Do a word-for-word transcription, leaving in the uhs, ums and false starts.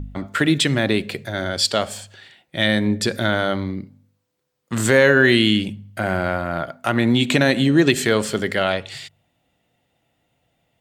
um, pretty dramatic uh, stuff, and um, very. Uh, I mean, you can uh, you really feel for the guy.